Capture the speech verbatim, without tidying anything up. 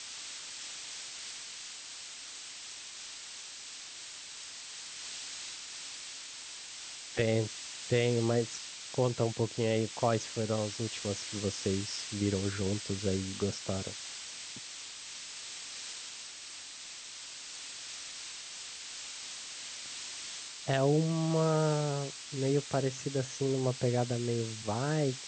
Tem, tenho, mas conta um pouquinho aí quais foram as últimas que vocês viram juntos aí e gostaram. É uma meio parecida assim, numa pegada meio Vikings,